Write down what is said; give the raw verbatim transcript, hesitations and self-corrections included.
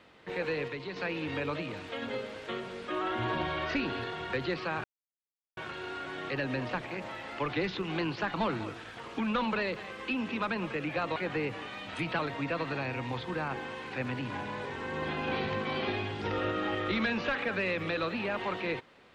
De belleza y melodía. Sí, belleza en el mensaje, porque es un mensaje mol, un nombre íntimamente ligado de vital cuidado de la hermosura femenina. Y mensaje de melodía porque